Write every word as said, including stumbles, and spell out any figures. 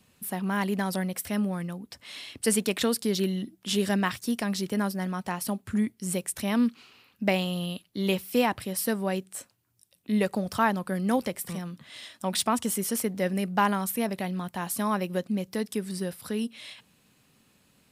nécessairement aller dans un extrême ou un autre. Puis ça, c'est quelque chose que j'ai, j'ai remarqué quand j'étais dans une alimentation plus extrême. Ben l'effet après ça va être le contraire, donc un autre extrême. Mmh. Donc, je pense que c'est ça, c'est de devenir balancé avec l'alimentation, avec votre méthode que vous offrez.